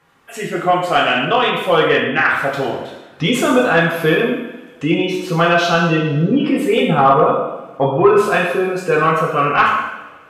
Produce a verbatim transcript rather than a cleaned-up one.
Herzlich willkommen zu einer neuen Folge Nachvertont. Diesmal mit einem Film, den ich zu meiner Schande nie gesehen habe, obwohl es ein Film ist, der neunzehnhundertneunundachtzig